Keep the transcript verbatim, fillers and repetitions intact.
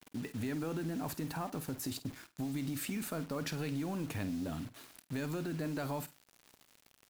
Wer würde denn auf den Tato verzichten, wo wir die Vielfalt deutscher Regionen kennenlernen? Wer würde denn darauf